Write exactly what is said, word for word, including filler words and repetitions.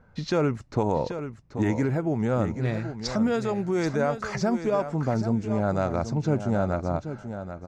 시절부터, 시절부터 얘기를 해보면, 얘기를 네. 해보면 참여정부에 네. 대한 참여정부에 가장 뼈아픈 반성 중에 하나가, 성찰 중에 하나가, 성찰 중에 하나가